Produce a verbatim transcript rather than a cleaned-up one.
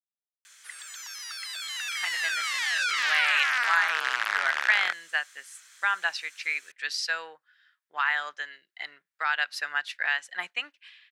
kind of in this interesting way, and why you are friends at this Ram Dass retreat, which was so wild and, and brought up so much for us. And I think